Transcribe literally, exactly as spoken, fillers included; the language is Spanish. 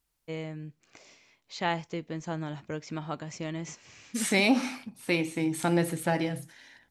Em, ya estoy pensando en las próximas vacaciones. Sí, sí, sí, son necesarias.